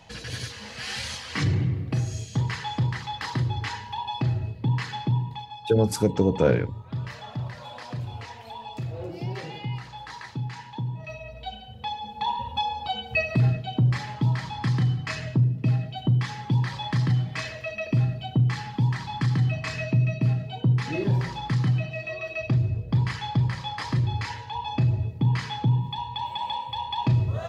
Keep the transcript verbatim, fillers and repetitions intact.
ちも使ったことあるよ。